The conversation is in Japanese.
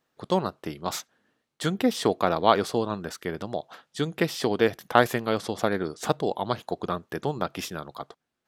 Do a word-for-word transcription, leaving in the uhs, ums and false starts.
ことになっています。準決勝からは予想なんですけれども、準決勝で対戦が予想される佐藤天彦九段ってどんな棋士なのかと